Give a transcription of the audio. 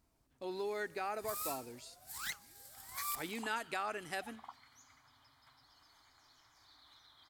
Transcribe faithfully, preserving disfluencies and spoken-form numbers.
O Lord, God of our fathers, are you not God in heaven?